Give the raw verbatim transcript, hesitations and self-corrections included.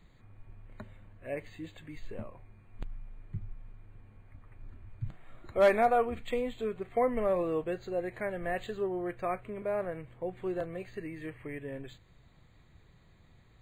X used to be cell. Alright, now that we've changed the, the formula a little bit so that it kind of matches what we were talking about, and hopefully that makes it easier for you to understand.